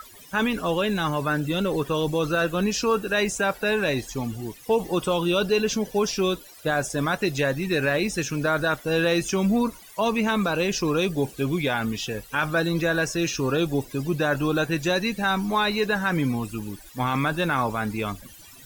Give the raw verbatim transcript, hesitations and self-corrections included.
همین آقای نهاوندیان اتاق بازرگانی شد رئیس دفتر رئیس جمهور. خب اتاقی‌ها دلشون خوش شد که از سمت جدید رئیسشون در دفتر رئیس جمهور آبی هم برای شورای گفتگو گرم میشه. اولین جلسه شورای گفتگو در دولت جدید هم مؤید همین موضوع بود. محمد نهاوندیان.